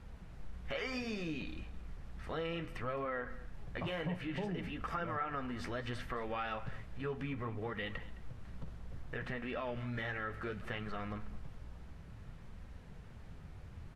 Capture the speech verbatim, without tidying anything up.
Hey! Flamethrower. Again, oh, if you just, if you climb around on these ledges for a while, you'll be rewarded. There tend to be all manner of good things on them.